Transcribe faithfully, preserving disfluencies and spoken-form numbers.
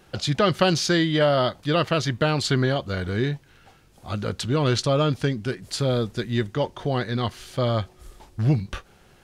So you don't fancy uh, you don't fancy bouncing me up there, do you? I, uh, to be honest, I don't think that uh, that you've got quite enough uh, whoomp